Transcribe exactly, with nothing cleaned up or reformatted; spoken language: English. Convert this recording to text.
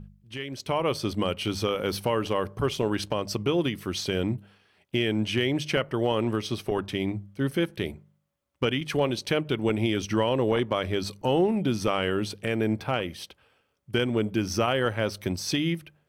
James taught us as much as uh, as far as our personal responsibility for sin in James chapter one, verses fourteen through fifteen. But each one is tempted when he is drawn away by his own desires and enticed. Then when desire has conceived,